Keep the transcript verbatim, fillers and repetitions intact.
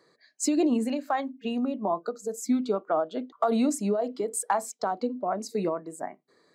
So you can easily find pre-made mockups that suit your project or use U I kits as starting points for your design.